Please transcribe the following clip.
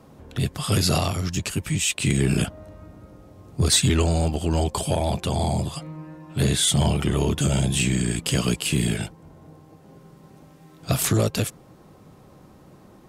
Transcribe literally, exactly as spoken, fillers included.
les présages du crépuscule. Voici l'ombre où l'on croit entendre les sanglots d'un dieu qui recule. La flotte est